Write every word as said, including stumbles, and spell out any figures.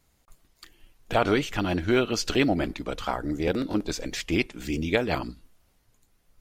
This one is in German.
Dadurch kann ein höheres Drehmoment übertragen werden und es entsteht weniger Lärm.